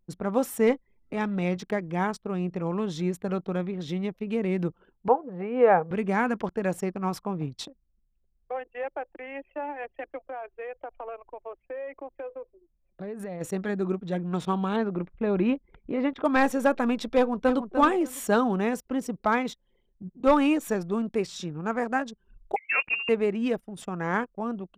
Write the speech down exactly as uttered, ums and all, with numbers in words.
Mas para você é a médica gastroenterologista, doutora Virgínia Figueiredo. Bom dia, obrigada por ter aceito o nosso convite. Bom dia, Patrícia. É sempre um prazer estar falando com você e com seus ouvintes. Pois é, sempre é do Grupo Diagnóstico Mais, do Grupo Fleury, e a gente começa exatamente perguntando quais são, né, as principais doenças do intestino. Na verdade, como deveria funcionar, quando